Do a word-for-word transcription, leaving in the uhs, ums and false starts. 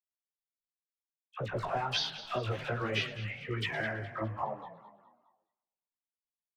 With the collapse of the Federation, he retired from home.